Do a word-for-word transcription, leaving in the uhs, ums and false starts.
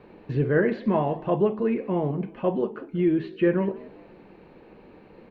is a very small, publicly owned, public use general